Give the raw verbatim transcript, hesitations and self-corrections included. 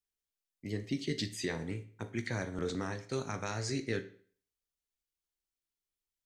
Gli antichi egiziani applicarono lo smalto a vasi e oggetti